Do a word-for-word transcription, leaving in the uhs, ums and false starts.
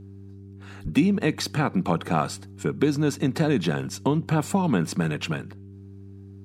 dem Expertenpodcast für Business Intelligence und Performance Management.